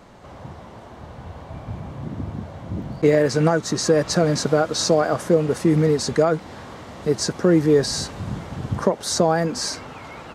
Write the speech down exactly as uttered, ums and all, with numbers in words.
Yeah, there's a notice there telling us about the site I filmed a few minutes ago. It's a previous crop science